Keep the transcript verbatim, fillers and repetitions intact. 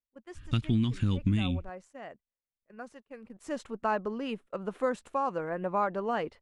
With this that will not help me. What I said, and thus it can consist with thy belief of the first Father and of our delight.